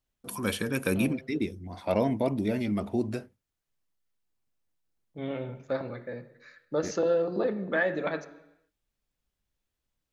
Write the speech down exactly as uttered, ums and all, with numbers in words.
ادخل اشارك اجيب مم. ميداليه، ما حرام برضو يعني المجهود ده. مم. فاهمك، ايه. بس آه، والله عادي الواحد